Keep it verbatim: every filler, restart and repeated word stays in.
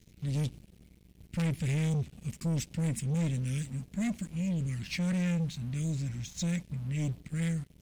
We just pray for him. Of course, pray for me tonight. We pray for all of our shut-ins and those that are sick and need prayer.